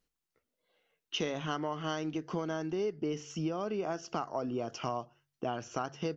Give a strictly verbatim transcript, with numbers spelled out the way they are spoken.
که هماهنگ کننده بسیاری از فعالیت‌ها در سطح